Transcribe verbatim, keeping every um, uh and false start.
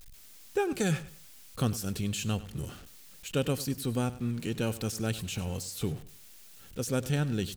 »Danke.« Konstantin schnaubt nur. Statt auf sie zu warten, geht er auf das Leichenschauhaus zu. Das Laternenlicht